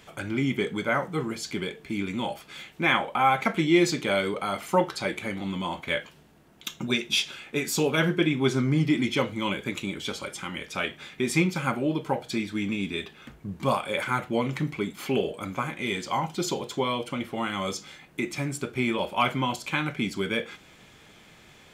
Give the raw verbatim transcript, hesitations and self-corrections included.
and leave it without the risk of it peeling off. Now, uh, a couple of years ago, uh, Frog Take came on the market, which it's sort of everybody was immediately jumping on it thinking it was just like Tamiya tape. It seemed to have all the properties we needed, but it had one complete flaw, and that is after sort of twelve, twenty-four hours, it tends to peel off. I've masked canopies with it.